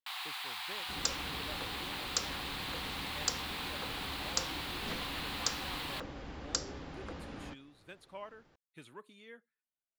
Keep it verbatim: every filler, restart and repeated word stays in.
is for Vince. Vince Carter, his rookie year,